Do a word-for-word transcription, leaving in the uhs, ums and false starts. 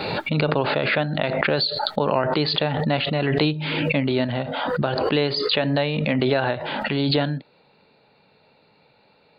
इनका profession actress और artist है। नेशनैलिटी इंडियन है। बर्थ प्लेस चेन्नई इंडिया है। रिलीजन